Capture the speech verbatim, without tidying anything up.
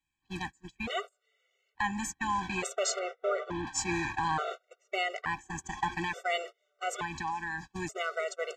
peanuts and treats. And this bill will be especially important to uh, expand access to epinephrine, as my daughter, who is now graduating